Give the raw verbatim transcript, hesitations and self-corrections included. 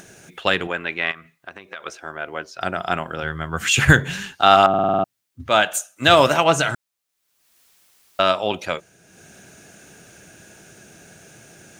play to win the game. I think that was Herm Edwards. I don't I don't really remember for sure. Uh, but no, that wasn't her. Uh, old coach.